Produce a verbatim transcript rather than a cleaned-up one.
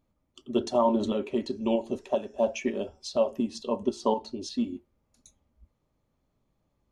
The town is located north of Kalipatria, southeast of the Salton Sea.